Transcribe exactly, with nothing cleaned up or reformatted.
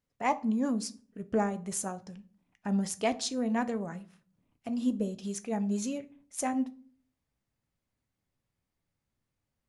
"Bad news," replied the Sultan. "I must get you another wife." And he bade his Grand Vizier send